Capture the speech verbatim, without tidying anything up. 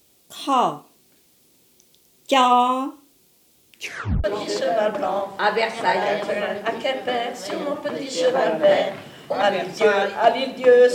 Cra. Ca. Petit cheval blanc, à Versailles, à Quimper, sur mon petit cheval vert, à l'île Dieu, à l'île Dieu.